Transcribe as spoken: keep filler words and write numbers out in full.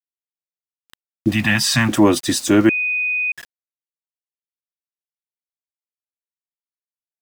The descent was disturbing.